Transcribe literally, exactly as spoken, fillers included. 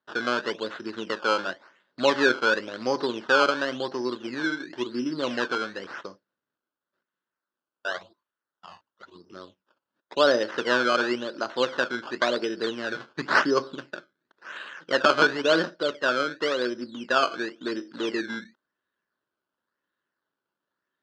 il moto può essere definito come moto deforme, moto uniforme, moto curvilineo, curvilineo o moto convesso. No. No. No. Qual è, secondo l'ordine, la forza principale che determina la definizione? La capacità di attaccamento, l'ereditabilità, le, le, le, le,